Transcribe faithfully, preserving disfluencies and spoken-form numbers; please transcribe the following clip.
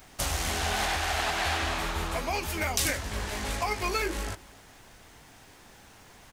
Emotion out there. Unbelievable.